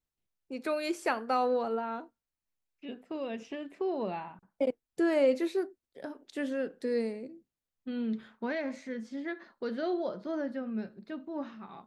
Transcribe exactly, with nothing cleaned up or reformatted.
你终于想到我了。吃醋了，吃醋了。对，就是呃就是对，嗯，我也是。其实我觉得我做的就没就不好，